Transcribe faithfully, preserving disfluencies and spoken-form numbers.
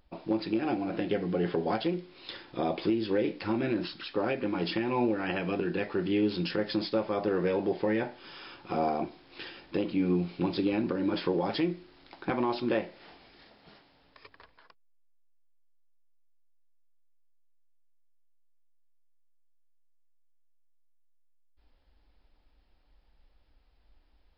Once again, I want to thank everybody for watching. Uh, please rate, comment, and subscribe to my channel where I have other deck reviews and tricks and stuff out there available for you. Uh, thank you once again very much for watching. Have an awesome day.